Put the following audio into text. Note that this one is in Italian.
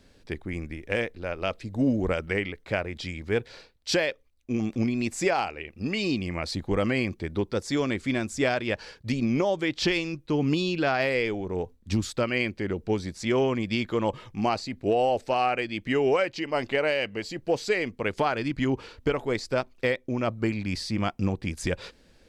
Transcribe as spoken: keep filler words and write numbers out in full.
quindi è la, la figura del caregiver. C'è Un, un'iniziale, minima sicuramente, dotazione finanziaria di novecentomila euro. Giustamente le opposizioni dicono ma si può fare di più, e eh, ci mancherebbe, si può sempre fare di più, però questa è una bellissima notizia.